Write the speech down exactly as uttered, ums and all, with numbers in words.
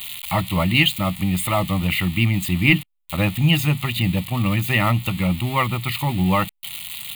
Aktualisht, në administratën dhe shërbimin civil, rreth njëzet përqind e punonjësve janë të graduar dhe të shkolluar